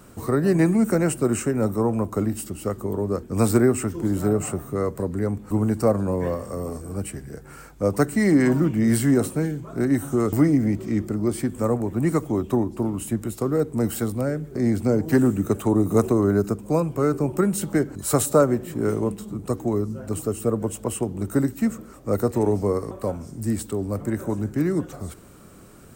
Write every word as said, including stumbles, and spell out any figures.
Хранение, ну и, конечно, решение огромного количества всякого рода назревших, перезревших проблем гуманитарного значения. Такие люди известны, их выявить и пригласить на работу никакой труд, трудности не представляет, мы их все знаем, и знают те люди, которые готовили этот план, поэтому, в принципе, составить вот такой достаточно работоспособный коллектив, которого там действовал на переходный период,